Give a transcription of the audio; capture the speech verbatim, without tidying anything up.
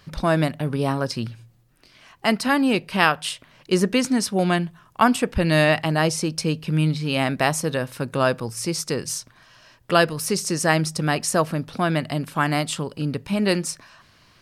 employment a reality. Antonia Couch is a businesswoman, entrepreneur and A C T Community Ambassador for Global Sisters. Global Sisters aims to make self-employment and financial independence